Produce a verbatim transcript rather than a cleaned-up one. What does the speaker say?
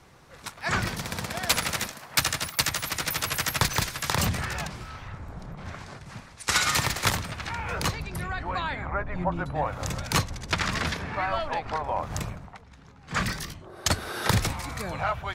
Taking direct fire. Ready for deployment. Reloading. For launch. We're halfway.